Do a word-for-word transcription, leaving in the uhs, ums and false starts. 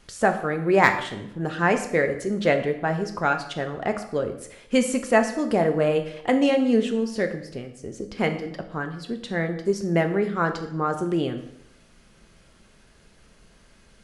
suffering reaction from the high spirits engendered by his cross-channel exploits, his successful getaway, and the unusual circumstances attendant upon his return to this memory-haunted mausoleum.